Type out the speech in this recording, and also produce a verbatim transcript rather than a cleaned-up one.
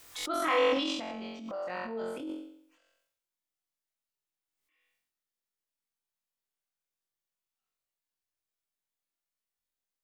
Tipo, sair de gente encontrar na rua assim.